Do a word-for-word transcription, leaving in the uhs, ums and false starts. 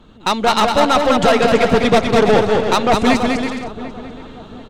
আমরা আপন আপন জায়গা থেকে প্রতিবাদ করব। আমরা ফিলিস্তিন